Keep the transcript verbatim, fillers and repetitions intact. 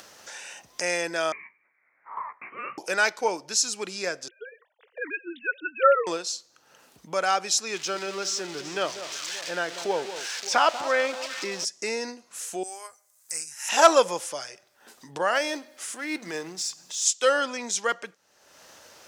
And uh, and I quote, this is what he had to say. Journalist, but obviously a journalist in the know. And I quote, Top Rank is in for a hell of a fight. Brian Friedman's Sterling's reputation.